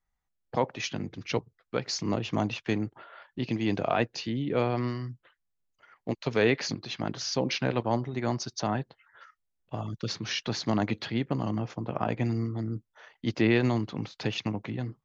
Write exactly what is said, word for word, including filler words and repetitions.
praktisch den, den Job wechseln. Ne? Ich meine, ich bin irgendwie in der I T ähm, unterwegs und ich meine, das ist so ein schneller Wandel die ganze Zeit, äh, dass, dass man ein Getriebener, ne, von der eigenen Ideen und, und Technologien.